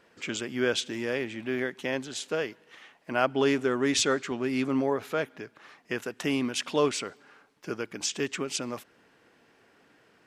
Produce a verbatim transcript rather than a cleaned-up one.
at U S D A as you do here at Kansas State. And I believe their research will be even more effective if the team is closer to the constituents and the